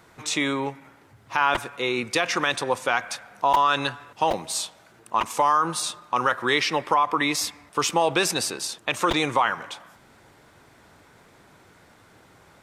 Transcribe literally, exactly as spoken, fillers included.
to have a detrimental effect on homes, on farms, on recreational properties, for small businesses, and for the environment.